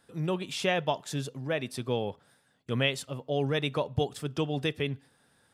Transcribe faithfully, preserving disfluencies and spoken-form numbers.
Nugget share boxes ready to go. Your mates have already got booked for double dipping.